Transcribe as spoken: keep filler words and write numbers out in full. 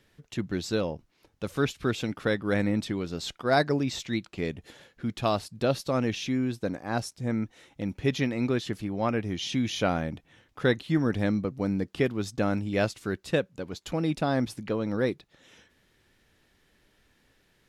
to Brazil. The first person Craig ran into was a scraggly street kid who tossed dust on his shoes, then asked him in pidgin English if he wanted his shoes shined. Craig humored him, but when the kid was done, he asked for a tip that was twenty times the going rate.